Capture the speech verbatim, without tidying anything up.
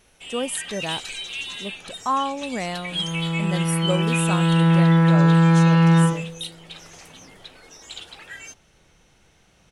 Joyce stood up, looked all around, and then slowly sauntered down the road.